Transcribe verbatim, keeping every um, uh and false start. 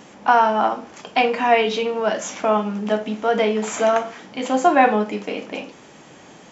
uh encouraging words from the people that you serve is also very motivating